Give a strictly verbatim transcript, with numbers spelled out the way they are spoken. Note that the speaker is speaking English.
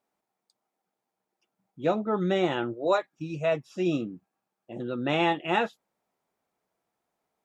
younger man what he had seen, and the man asked